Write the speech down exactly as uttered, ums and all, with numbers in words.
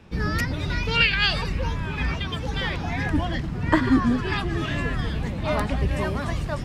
Pull it out!